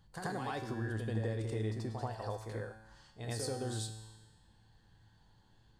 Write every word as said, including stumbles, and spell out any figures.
kind of my career has been dedicated to plant healthcare. And so there's